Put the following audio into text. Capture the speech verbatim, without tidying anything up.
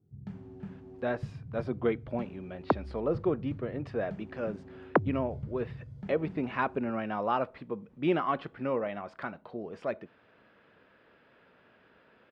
That's that's a great point you mentioned. So let's go deeper into that because, you know, with everything happening right now, a lot of people being an entrepreneur right now is kind of cool. It's like the